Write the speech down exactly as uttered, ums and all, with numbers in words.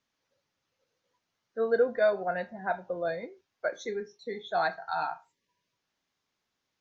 The little girl wanted to have a balloon, but she was too shy to ask.